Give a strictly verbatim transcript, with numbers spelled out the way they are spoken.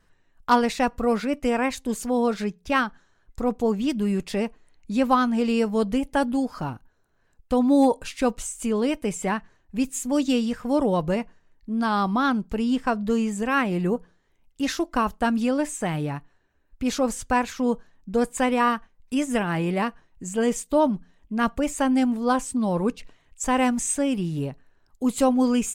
а лише прожити решту свого життя, проповідуючи Євангеліє води та духа. Тому, щоб зцілитися від своєї хвороби, Нааман приїхав до Ізраїлю і шукав там Єлисея. Пішов спершу до царя Ізраїля з листом, написаним власноруч царем Сирії. У цьому листі